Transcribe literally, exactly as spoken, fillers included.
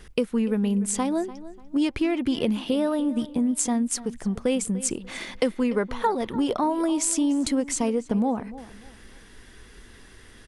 If we remain silent, we appear to be inhaling the incense with complacency. If we repel it, we only seem to excite it the more.